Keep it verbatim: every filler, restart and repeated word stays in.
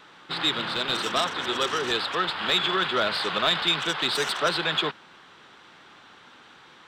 Stevenson is about to deliver his first major address of the nineteen fifty-six presidential